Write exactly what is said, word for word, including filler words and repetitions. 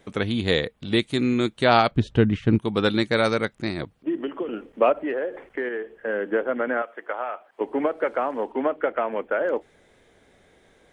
रही है, लेकिन क्या आप इस ट्रेडिशन को बदलने का इरादा रखते हैं अब? जी बिल्कुल, बात यह है कि जैसा मैंने आपसे कहा, हुकूमत का काम हुकूमत का काम होता है।